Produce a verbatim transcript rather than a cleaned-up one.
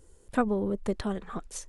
trouble with the toilet hots.